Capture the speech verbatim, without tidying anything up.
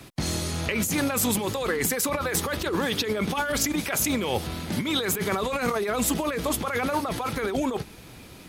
Enciendan sus motores, es hora de Scratch and Rich en Empire City Casino. Miles de ganadores rayarán sus boletos para ganar una parte de uno